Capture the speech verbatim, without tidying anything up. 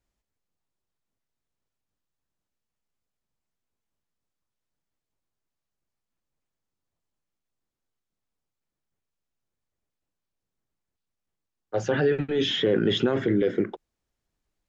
الصراحة دي مش مش نوع في ال- في